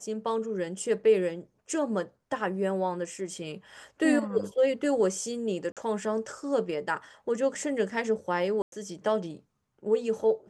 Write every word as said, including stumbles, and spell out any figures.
心帮助人，却被人这么大冤枉的事情，对于我，嗯所以对我心里的创伤特别大，我就甚至开始怀疑我自己到底，我以后